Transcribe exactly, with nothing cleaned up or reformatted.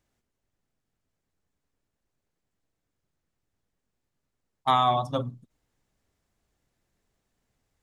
हाँ मतलब